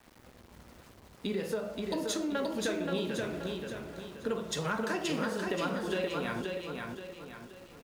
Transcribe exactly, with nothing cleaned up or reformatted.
이래서 엄청난 부작용이 일어납니다. 그럼 정확하게 했을 때만 부작용이 안